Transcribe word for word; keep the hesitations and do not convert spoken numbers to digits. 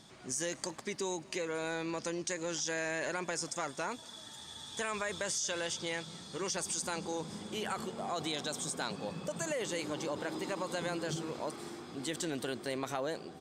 z kokpitu motowniczego, że rampa jest otwarta. Tramwaj bezszeleśnie rusza z przystanku i odjeżdża z przystanku. To tyle, jeżeli chodzi o praktykę. Pozdrawiam też od dziewczyny, które tutaj machały.